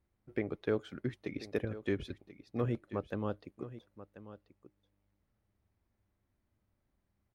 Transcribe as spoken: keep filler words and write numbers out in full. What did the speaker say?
õpingute jooksul ühtegi stereotüüpset nohik-matemaatikut.